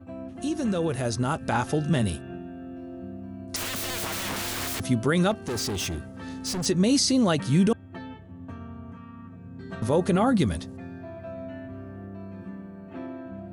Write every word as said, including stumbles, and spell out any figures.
even though it has not baffled many. If you bring up this issue, since it may seem like you don't provoke an argument,